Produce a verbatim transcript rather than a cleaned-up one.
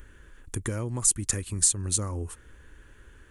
The girl must be taking some resolve.